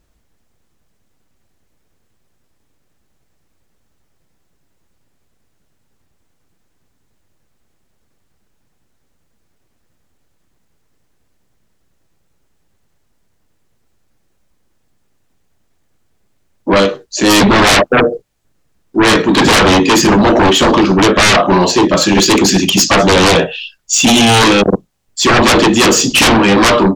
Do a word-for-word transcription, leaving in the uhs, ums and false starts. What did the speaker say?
Ouais, c'est bon. Ouais, pour te dire la vérité, c'est le mot corruption que je voulais pas prononcer parce que je sais que c'est ce qui se passe derrière. Si, euh, si on va te dire, si tu aimes réellement ton